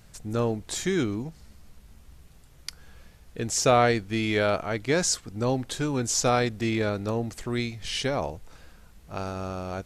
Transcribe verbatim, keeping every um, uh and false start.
GNOME two inside the, uh, I guess, with GNOME two inside the uh, GNOME three shell. Uh, I